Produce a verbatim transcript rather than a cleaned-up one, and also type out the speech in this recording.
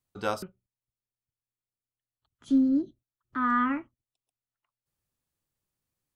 das G R